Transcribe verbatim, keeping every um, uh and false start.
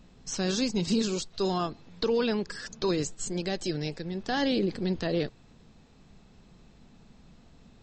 В своей жизни вижу, что троллинг, то есть негативные комментарии или комментарии